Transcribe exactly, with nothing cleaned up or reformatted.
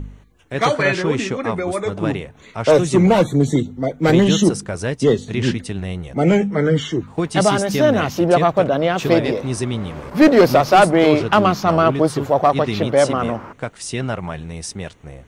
Это хорошо еще август на дворе. А что зимой? Придется сказать решительное нет. Хоть и системная архитектор, человек незаменимый. Пусть тоже дует на улицу и дымит себе, как все нормальные смертные.